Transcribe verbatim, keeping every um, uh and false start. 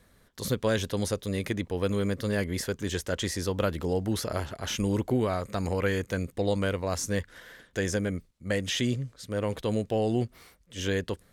To sme povedali, že tomu sa tu niekedy povenujeme to nejak vysvetliť, že stačí si zobrať globus a, a šnúrku a tam hore je ten polomer vlastne tej Zeme menší smerom k tomu pólu, že je to